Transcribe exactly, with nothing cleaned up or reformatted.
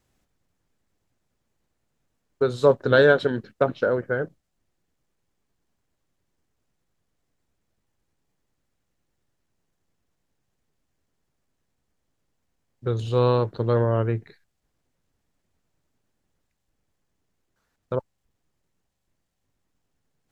بالظبط، العين عشان ما تفتحش قوي، فاهم. بالظبط، الله ينور عليك. طب